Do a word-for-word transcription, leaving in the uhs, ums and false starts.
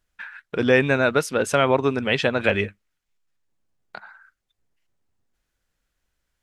لان انا بس بقى سامع برضه ان المعيشه هنا غاليه.